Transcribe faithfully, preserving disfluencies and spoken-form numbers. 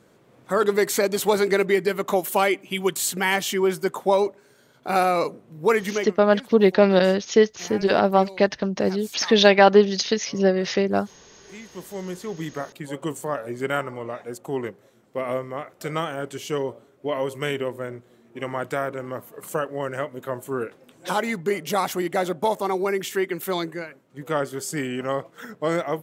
Hrgovic said this wasn't going to be a difficult fight. He would smash you, is the quote. Uh, what did you make? C'était pas mal cool et comme euh, c'est de A vingt-quatre comme t'as dit, parce que j'ai regardé vite fait ce qu'ils avaient fait là. His performance, he'll be back. He's a good fighter. He's an animal, like let's call him. But um, tonight I had to show what I was made of, and you know my dad and my Frank Warren helped me come through it. How do you beat Joshua? You guys are both on a winning streak and feeling good. You guys will see. You know, I've